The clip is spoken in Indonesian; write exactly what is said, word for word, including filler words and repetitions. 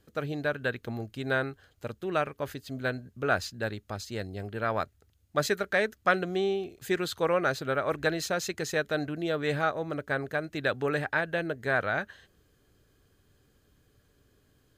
terhindar dari kemungkinan tertular covid sembilan belas dari pasien yang dirawat. Masih terkait pandemi virus corona, Saudara, Organisasi Kesehatan Dunia W H O menekankan tidak boleh ada negara